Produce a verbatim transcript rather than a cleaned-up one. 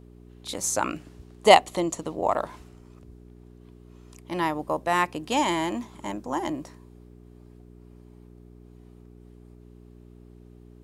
just some depth into the water. And I will go back again and blend.